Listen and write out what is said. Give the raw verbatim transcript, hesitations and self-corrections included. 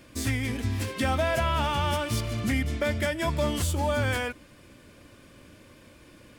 Ya verás mi pequeño consuelo.